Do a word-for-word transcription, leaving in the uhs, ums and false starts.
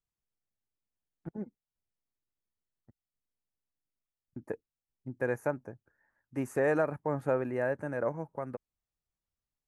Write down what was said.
Mm, inte- interesante. Dice la responsabilidad de tener ojos cuando